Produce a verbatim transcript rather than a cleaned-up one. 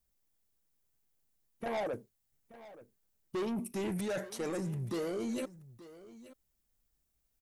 Cara, quem teve aquela ideia